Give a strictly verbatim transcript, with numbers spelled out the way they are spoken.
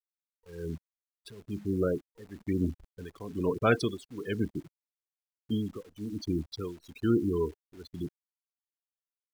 and tell people like everything, and they can't do nothing. If I tell the school everything, who's got a duty to tell security or the rest of the